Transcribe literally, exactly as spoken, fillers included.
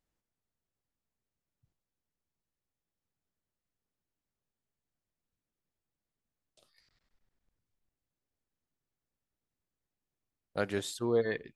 No, yo estuve,